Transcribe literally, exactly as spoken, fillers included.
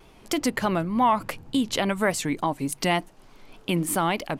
to come and mark each anniversary of his death. Inside a